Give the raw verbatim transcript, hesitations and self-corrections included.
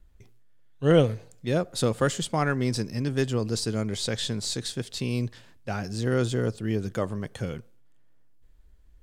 Really? Yep. So first responder means an individual listed under section six fifteen point zero zero three of the government code.